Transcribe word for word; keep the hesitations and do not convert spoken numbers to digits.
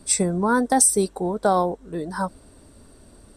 荃灣德士古道聯合